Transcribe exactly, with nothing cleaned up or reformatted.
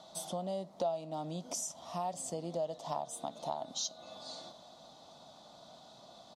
داستان داینامیکس هر سری داره ترسناکتر میشه.